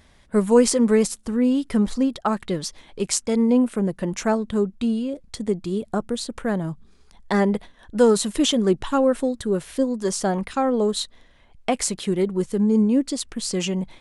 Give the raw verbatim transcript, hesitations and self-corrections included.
Her voice embraced three complete octaves, extending from the contralto D to the D upper soprano, and, though sufficiently powerful to have filled the San Carlos, executed with the minutest precision